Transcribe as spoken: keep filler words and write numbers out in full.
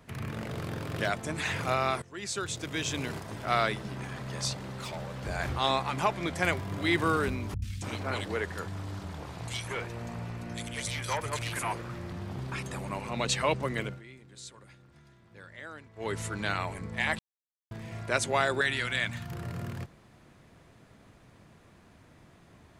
Captain, uh, Research Division, or, uh, I guess you would call it that. Uh, I'm helping Lieutenant Weaver and Lieutenant Whitaker. Good. You can use all the help you can offer. I don't know how much help I'm gonna be. Just sort of their errand boy for now. And actually, that's why I radioed in.